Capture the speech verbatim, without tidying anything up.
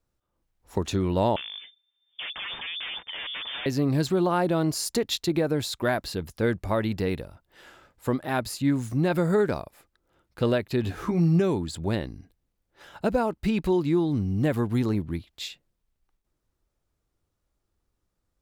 For too long, advertising has relied on stitched-together scraps of third-party data from apps you've never heard of, collected who knows when, about people you'll never really reach.